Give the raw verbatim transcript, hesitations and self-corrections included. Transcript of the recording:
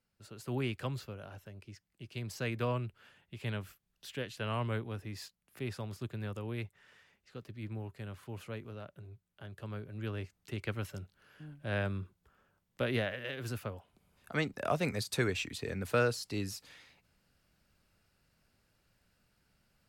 So it's the way he comes for it, I think. He's, he came side on, he kind of stretched an arm out with his face almost looking the other way. He's got to be more kind of forthright with that and, and come out and really take everything. Mm. Um, but yeah, it, it was a foul. I mean, I think there's two issues here. And the first is